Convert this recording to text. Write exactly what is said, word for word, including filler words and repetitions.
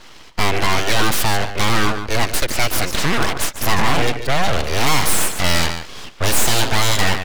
And uh, you also now, you have success in college, is that right? We do, yes. Uh, we celebrate our